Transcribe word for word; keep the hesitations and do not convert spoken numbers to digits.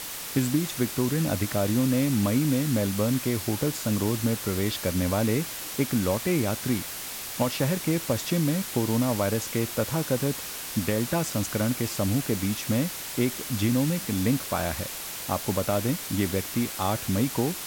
इस बीच विक्टोरियन अधिकारियों ने मई में मेलबर्न के होटल संगरोध में प्रवेश करने वाले एक लौटे यात्री और शहर के पश्चिम में कोरोना वायरस के तथाकथित डेल्टा संस्करण के समूह के बीच में एक जीनोमिक लिंक पाया है। आपको बता दें, ये व्यक्ति आठ मई को